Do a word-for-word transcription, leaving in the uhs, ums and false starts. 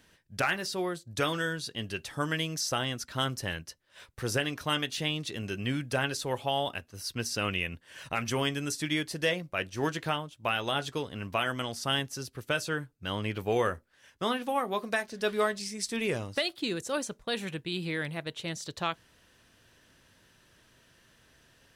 Dinosaurs, Donors, and Determining Science Content, presenting climate change in the new Dinosaur Hall at the Smithsonian. I'm joined in the studio today by Georgia College Biological and Environmental Sciences professor Melanie DeVore. Melanie DeVore, welcome back to W R G C Studios. Thank you. It's always a pleasure to be here and have a chance to talk